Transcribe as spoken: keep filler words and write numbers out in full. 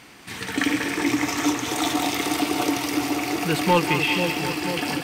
The small fish.